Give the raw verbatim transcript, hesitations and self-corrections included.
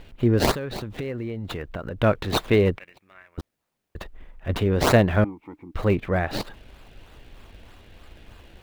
He was so severely injured that the doctors feared that his mind was dead, and he was sent home for complete rest.